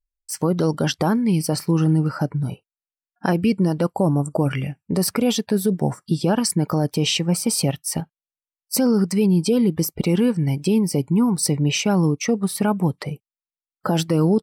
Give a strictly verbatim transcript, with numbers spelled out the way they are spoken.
Свой долгожданный и заслуженный выходной. Обидно до кома в горле, до скрежета зубов и яростно колотящегося сердца. Целых две недели беспрерывно, день за днем, совмещала учебу с работой. Каждое утро